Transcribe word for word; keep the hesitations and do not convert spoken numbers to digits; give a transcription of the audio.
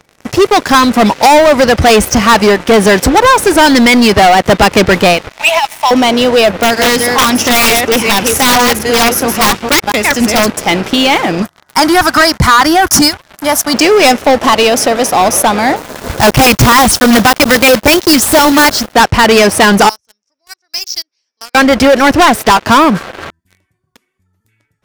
People come from all over the place to have your gizzards. What else is on the menu, though, at the Bucket Brigade? We have full menu. We have burgers, entrees, we have salads. We also have breakfast until ten p m And you have a great patio, too? Yes, we do. We have full patio service all summer. Okay, Tess from the Bucket Brigade, thank you so much. That patio sounds awesome. For more information, log on to do it northwest dot com.